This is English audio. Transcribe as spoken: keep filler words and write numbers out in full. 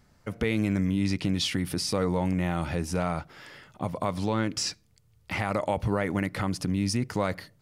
of being in the music industry for so long now has uh, I've I've learnt how to operate when it comes to music. Like